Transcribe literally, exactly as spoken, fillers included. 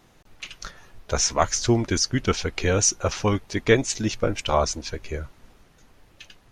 Das Wachstum des Güterverkehrs erfolgte gänzlich beim Straßenverkehr.